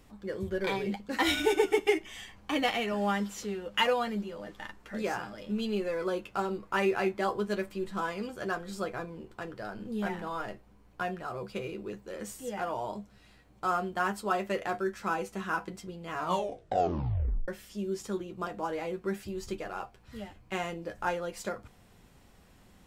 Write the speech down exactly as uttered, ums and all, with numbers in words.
Yeah, literally. And, and I don't want to, I don't want to deal with that personally. Yeah, me neither. Like, um, I, I dealt with it a few times, and I'm just like, I'm, I'm done. Yeah. I'm not, I'm not okay with this yeah. at all. Um, that's why if it ever tries to happen to me now, I refuse to leave my body. I refuse to get up. Yeah. And I, like, start